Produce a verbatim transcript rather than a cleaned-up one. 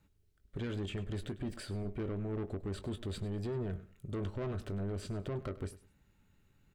Прежде чем приступить к своему первому уроку по искусству сновидения, Дон Хуан остановился на том, как постепенно